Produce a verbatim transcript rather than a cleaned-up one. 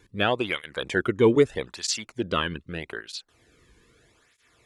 Now the young inventor could go with him to seek the diamond makers.